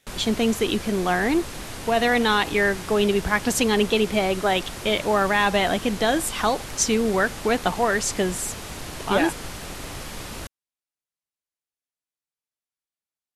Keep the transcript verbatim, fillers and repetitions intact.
Things that you can learn, whether or not you're going to be practicing on a guinea pig like it or a rabbit, like it does help to work with a horse because honestly, yeah.